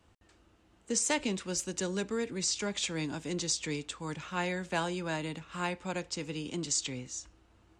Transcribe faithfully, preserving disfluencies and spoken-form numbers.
The second was the deliberate restructuring of industry toward higher value-added, high-productivity industries.